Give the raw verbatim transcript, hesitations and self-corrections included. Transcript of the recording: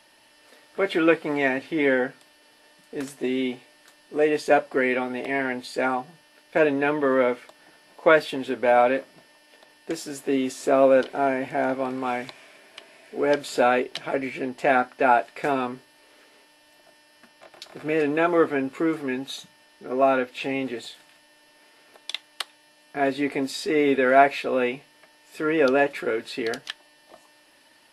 What you're looking at here is the latest upgrade on the Aran cell. I've had a number of questions about it. This is the cell that I have on my website, hydrogen tap dot com. I've made a number of improvements, a lot of changes. As you can see, there are actually three electrodes here.